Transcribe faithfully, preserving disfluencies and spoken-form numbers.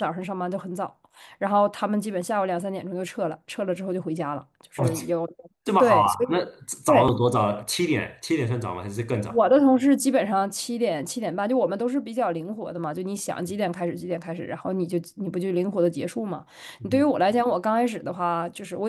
早上上班都很早，然后他们基本下午两三点钟就撤了，撤了之后就回家了，就哦，是有对，这么好啊？所以那早有对。多早？七点，七点算早吗？还是更早？我的同事基本上七点七点半，就我们都是比较灵活的嘛，就你想几点开始几点开始，然后你就你不就灵活的结束嘛。你对于嗯我来讲，我刚开始的话，就是我